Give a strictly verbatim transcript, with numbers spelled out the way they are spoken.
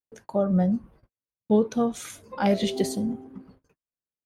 Corman, both of Irish descent.